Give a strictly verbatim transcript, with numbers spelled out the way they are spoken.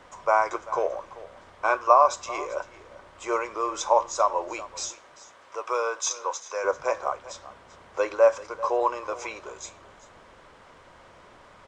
bag of corn. And last year, during those hot summer weeks, the birds lost their appetite. They left the corn in the feeders.